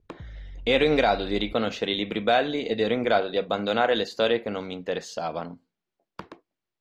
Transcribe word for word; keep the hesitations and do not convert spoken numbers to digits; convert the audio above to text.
Ero in grado di riconoscere i libri belli ed ero in grado di abbandonare le storie che non mi interessavano.